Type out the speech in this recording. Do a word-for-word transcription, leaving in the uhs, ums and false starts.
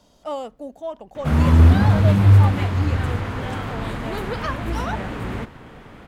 เออกูโคตรของโคตรเหี้ยพ่อแม่เหี้ย